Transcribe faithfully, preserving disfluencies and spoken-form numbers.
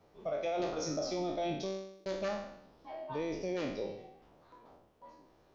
para que haga la presentación acá en Chota de este evento.